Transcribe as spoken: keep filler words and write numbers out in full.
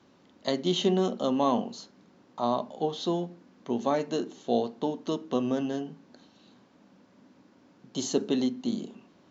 additional amounts are also provided for total permanent disability